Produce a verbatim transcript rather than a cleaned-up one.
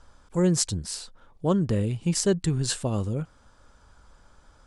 For instance, one day he said to his father,